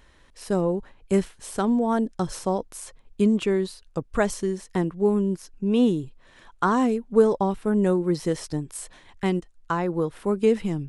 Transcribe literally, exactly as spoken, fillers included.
So, if someone assaults, injures, oppresses, and wounds me, I will offer no resistance, and I will forgive him.